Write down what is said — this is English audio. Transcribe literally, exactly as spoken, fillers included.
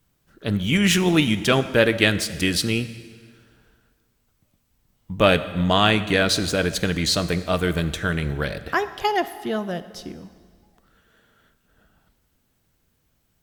And usually you don't bet against Disney, but my guess is that it's going to be something other than Turning Red. I kind of feel that too.